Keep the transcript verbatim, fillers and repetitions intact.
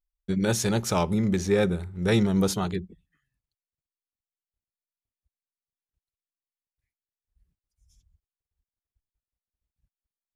الناس هناك صعبين بزيادة، دايما بسمع كده.